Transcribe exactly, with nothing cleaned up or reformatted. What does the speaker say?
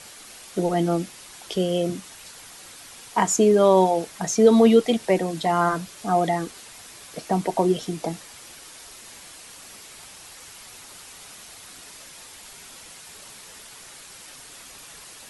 bueno, que ha sido, ha sido muy útil, pero ya ahora está un poco viejita.